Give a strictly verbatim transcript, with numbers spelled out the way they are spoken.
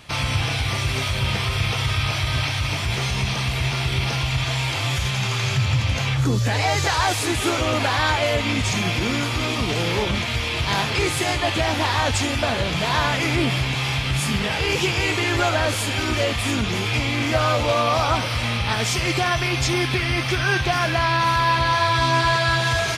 答え出すその前に自分を愛せなきゃ始まらない辛い日々を忘れずにいよう明日導くから